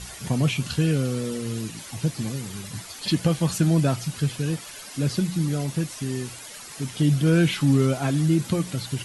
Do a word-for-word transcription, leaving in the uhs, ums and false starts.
Enfin, moi, je suis très... Euh... En fait, non. Euh... J'ai pas forcément d'artiste préféré. La seule qui me vient en tête, c'est peut-être Kate Bush ou euh, à l'époque, parce que je